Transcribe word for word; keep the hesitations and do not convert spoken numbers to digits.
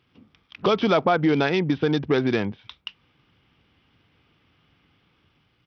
Godswill Akpabio na im be Senate President.